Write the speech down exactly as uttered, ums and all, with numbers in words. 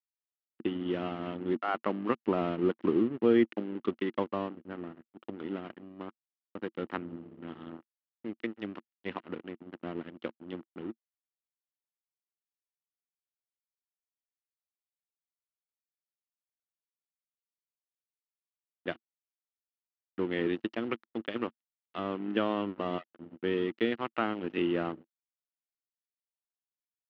Thì, ờ, người ta trông rất là lực lưỡng với trông cực kỳ cao to, nên là cũng không nghĩ là em, a, có thể trở thành, ờ, cái cái nhân vật như họ được, nên thành ra là em chọn nhân vật nữ. Dạ, đồ nghề thì chắc chắn rất tốn kém rồi. Ờ, do là về cái hóa trang này thì, ờ